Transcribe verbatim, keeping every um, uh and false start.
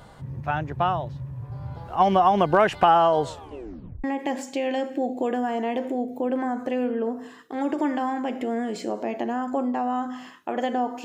Find your piles. On the on the brush piles. ടെസ്റ്റുകൾ പൂക്കോട് വയനാട് പൂക്കോട് മാത്രമേ ഉള്ളൂ അങ്ങോട്ട് കൊണ്ടുപോകാൻ പറ്റുമോ എന്ന് ചോദിച്ചു അപ്പോൾ ഏട്ടനാ കൊണ്ടുപോവാം അവിടുത്തെ ഡോക്ടർ